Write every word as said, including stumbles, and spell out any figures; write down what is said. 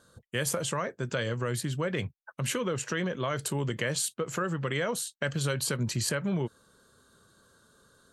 Yes, that's right, the day of Rosie's wedding. I'm sure they'll stream it live to all the guests, but for everybody else, episode seventy-seven will